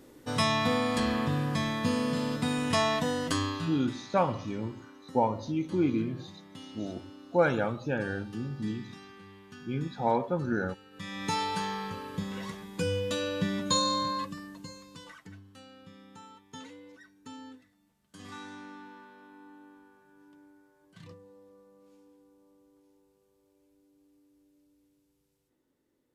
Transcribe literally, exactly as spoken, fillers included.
字尚行，广西桂林府灌阳县人，民籍，明朝政治人物。